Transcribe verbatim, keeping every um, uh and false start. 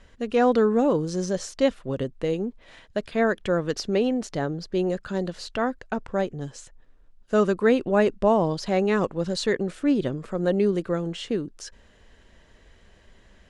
The Guelder rose is a stiff wooded thing, the character of its main stems being a kind of stark uprightness, though the great white balls hang out with a certain freedom from the newly grown shoots.